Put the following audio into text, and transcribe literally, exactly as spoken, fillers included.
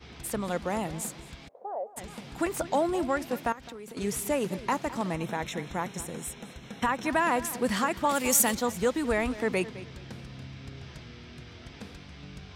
similar brands. Quince only works with factories that use safe and ethical manufacturing practices. Pack your bags with high-quality essentials you'll be wearing for vacation.